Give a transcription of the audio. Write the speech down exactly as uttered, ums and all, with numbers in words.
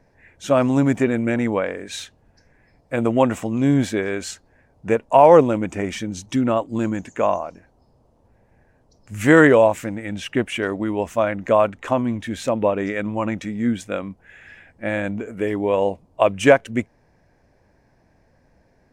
So I'm limited in many ways. And the wonderful news is that our limitations do not limit God. Very often in Scripture, we will find God coming to somebody and wanting to use them, and they will object because